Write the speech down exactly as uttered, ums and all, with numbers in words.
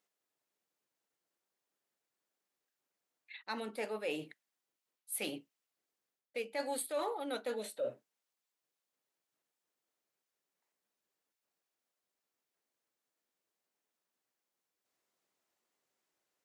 A Montego Bay, sí. ¿Te, te gustó o no te gustó?